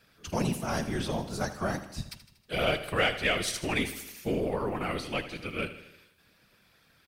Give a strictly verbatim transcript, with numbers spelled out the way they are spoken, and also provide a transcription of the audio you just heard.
twenty-five years old, is that correct? Uh, correct, yeah, I was twenty-four when I was elected to the